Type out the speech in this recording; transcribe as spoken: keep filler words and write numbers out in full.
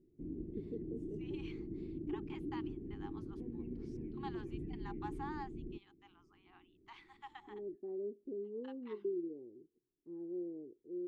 Sí, creo que está bien, te damos los puntos. Tú me los diste en la pasada, así que yo te los doy ahorita. Me parece muy bien. A ver... Eh...